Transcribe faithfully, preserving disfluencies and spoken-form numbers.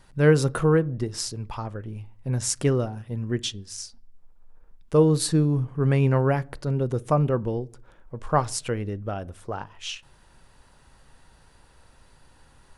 There is a Charybdis in poverty and a Scylla in riches. Those who remain erect under the thunderbolt are prostrated by the flash.